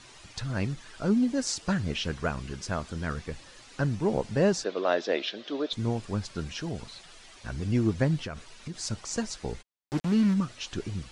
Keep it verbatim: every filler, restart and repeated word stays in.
At the time, only the Spanish had rounded South America and brought their civilization to its northwestern shores, and the new venture, if successful, would mean much to England.